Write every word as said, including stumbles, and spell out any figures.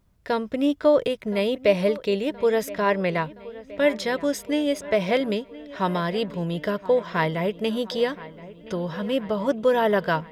Company को एक नई पहल के लिए पुरस्कार मिला पर जब उसने इस पहल में हमारी भूमिका को हाइलाइट नहीं किया तो हमें बहुत बुरा लगा।